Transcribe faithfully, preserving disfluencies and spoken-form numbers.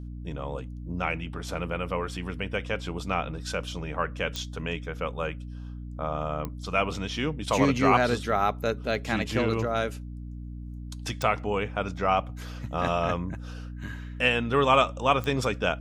you know, like ninety percent of N F L receivers make that catch. It was not an exceptionally hard catch to make, I felt like. Uh, so that was an issue. We saw Juju a lot of drops. had a drop. That, that kind of killed the drive. TikTok boy had a drop. Um, and there were a lot of a lot of things like that.